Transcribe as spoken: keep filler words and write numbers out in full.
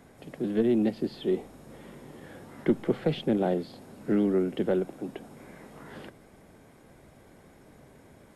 It was very necessary to professionalize rural development.